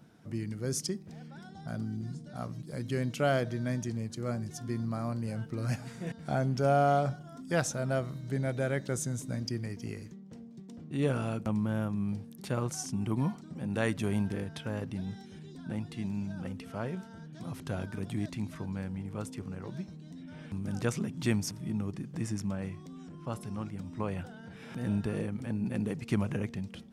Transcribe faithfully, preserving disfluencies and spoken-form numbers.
University, and I joined Triad in nineteen eighty-one. It's been my only employer. and uh, yes, and I've been a director since nineteen eighty-eight. Yeah, I'm um, Charles Ndungu, and I joined uh, Triad in nineteen ninety-five after graduating from um, University of Nairobi. Um, and just like James, you know, th- this is my first and only employer, and um, and and I became a director in